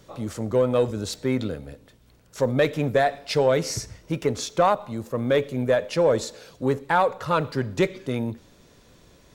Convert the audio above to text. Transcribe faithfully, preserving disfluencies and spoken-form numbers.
you from going over the speed limit, from making that choice. He can stop you from making that choice without contradicting